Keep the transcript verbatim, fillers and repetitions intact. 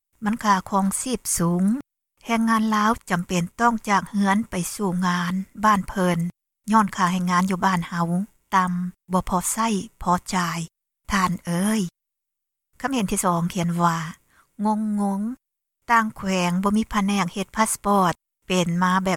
มันค่าของชีพสูงแรงงานลาวจำเป็นต้องจากเฮือนไปสู่งานบ้านเพิ่นย้อนค่าแรงงานอยู่บ้านเฮาต่ำบ่พอใช้พอจ่ายท่านเอ้ยคำเห็นที่สองเขียนว่างงงต่างแขวงบ่มีแผนกเฮ็ดพาสปอร์ตเป็นมาแบ